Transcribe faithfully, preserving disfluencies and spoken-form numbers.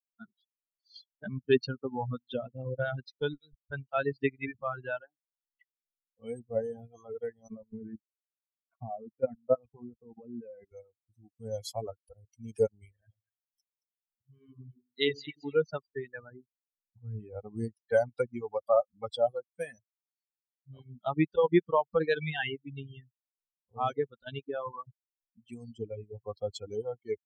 Temperature तो बहुत ज्यादा हो रहा है आजकल, पैंतालीस डिग्री भी पार जा रहा है। वही भाई, ऐसा लग रहा है कि मतलब मेरी खाल पे अंडा रखोगे तो उबल जाएगा, धूप में ऐसा लगता है, इतनी गर्मी है। एसी कूलर सब फेल है भाई। वही यार, अभी एक टाइम तक ही वो बता बचा सकते हैं। हम्म, अभी तो अभी प्रॉपर गर्मी आई भी नहीं है, वही आगे पता नहीं क्या होगा। जून जुलाई का पता चलेगा कि